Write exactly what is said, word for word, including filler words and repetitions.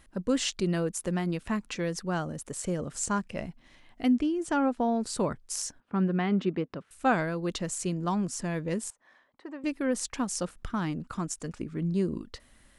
A bush denotes the manufacture as well as the sale of sake, and these are of all sorts, from the mangy bit of fir which has seen long service to the vigorous truss of pine constantly renewed.